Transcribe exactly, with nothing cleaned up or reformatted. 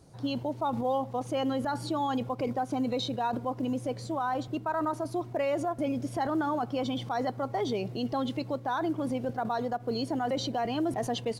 Que, por favor, você nos acione, porque ele está sendo investigado por crimes sexuais e, para nossa surpresa, eles disseram não, aqui a gente faz é proteger. Então, dificultaram, inclusive, o trabalho da polícia, nós investigaremos essas pessoas